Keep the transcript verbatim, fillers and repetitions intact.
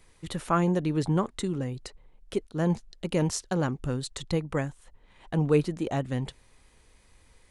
To find that he was not too late, Kit leant against a lamp-post to take breath, and waited the advent